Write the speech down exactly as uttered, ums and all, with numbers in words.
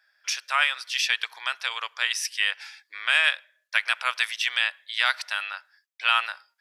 czytając dzisiaj dokumenty europejskie, my tak naprawdę widzimy, jak ten plan